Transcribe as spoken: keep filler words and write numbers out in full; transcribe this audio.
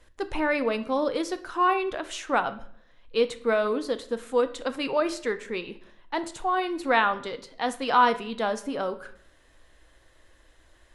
The periwinkle is a kind of shrub. It grows at the foot of the oyster tree, and twines round it as the ivy does the oak.